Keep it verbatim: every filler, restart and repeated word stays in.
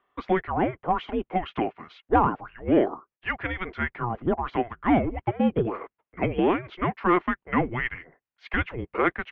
It's like your own personal post office, wherever you are. You can even take care of orders on the go with the mobile app. No lines, no traffic, no waiting. Schedule package